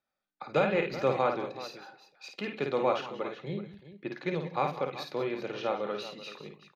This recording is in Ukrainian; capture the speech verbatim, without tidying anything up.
А далі здогадуйтеся, скільки до важку брехні підкинув автор історії держави російської.